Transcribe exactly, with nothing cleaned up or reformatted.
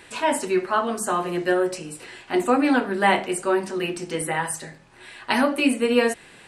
Test of your problem-solving abilities, and Formula Roulette is going to lead to disaster. I hope these videos